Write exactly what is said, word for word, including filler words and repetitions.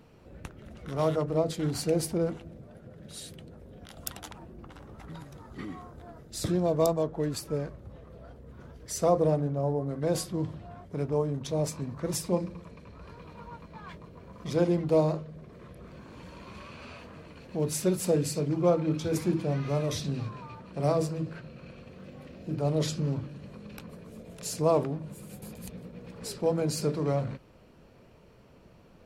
Draga braće i sestre, svima vama koji ste sabrani na ovome mjestu pred ovim časnim krstom, želim da od srca i sa ljubavlju čestitam današnji praznik i današnju slavu, spomen svetoga